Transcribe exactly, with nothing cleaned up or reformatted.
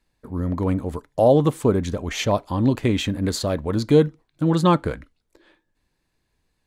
room going over all of the footage that was shot on location and decide what is good and what is not good.